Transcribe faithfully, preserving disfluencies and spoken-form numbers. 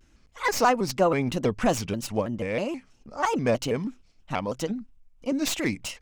As I was going to the president's one day, I met him, Hamilton, in the street.